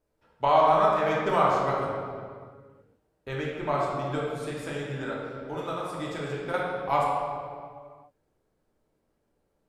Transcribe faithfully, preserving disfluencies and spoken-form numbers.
Bağlanan emekli maaşı bakın. Emekli maaşı bin dört yüz seksen yedi lira. Bunu da nasıl geçirecekler? As